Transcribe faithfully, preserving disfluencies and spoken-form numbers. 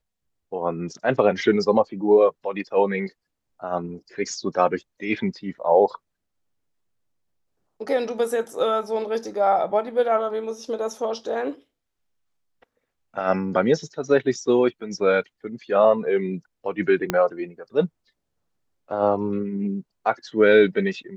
Und einfach eine schöne Sommerfigur, Bodytoning, ähm, kriegst du dadurch definitiv auch. Okay, und du bist jetzt äh, so ein richtiger Bodybuilder, oder wie muss ich mir das vorstellen? Ähm, bei mir ist es tatsächlich so, ich bin seit fünf Jahren im Bodybuilding mehr oder weniger drin. Ähm, aktuell bin ich im